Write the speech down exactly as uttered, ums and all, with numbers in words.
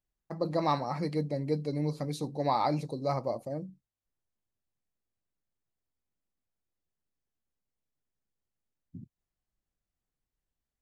بحب الجامعة مع أهلي جدا جدا، يوم الخميس والجمعة عيلتي كلها بقى، فاهم.